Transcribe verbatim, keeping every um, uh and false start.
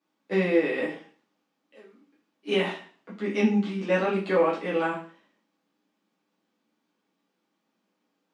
øh, ja, enten blive latterliggjort, eller